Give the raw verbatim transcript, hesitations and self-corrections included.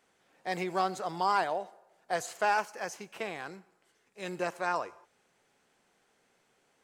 and he runs a mile as fast as he can in Death Valley.